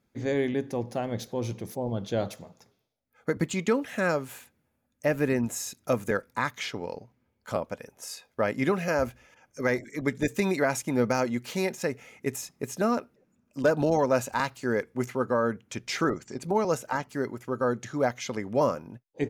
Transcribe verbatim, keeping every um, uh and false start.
Very little time exposure to form a judgment. Right, but you don't have evidence of their actual competence, right? You don't have, right, with the thing that you're asking them about, you can't say it's it's not le- more or less accurate with regard to truth. It's more or less accurate with regard to who actually won. It